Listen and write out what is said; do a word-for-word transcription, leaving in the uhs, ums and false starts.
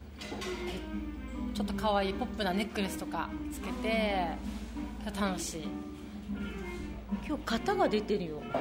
ちょっと可愛いポップなネックレスとかつけて楽しい。今日型が出てるよ。